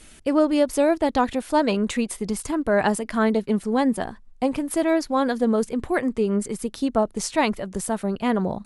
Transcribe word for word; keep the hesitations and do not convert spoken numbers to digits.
It will be observed that Doctor Fleming treats the distemper as a kind of influenza, and considers one of the most important things is to keep up the strength of the suffering animal.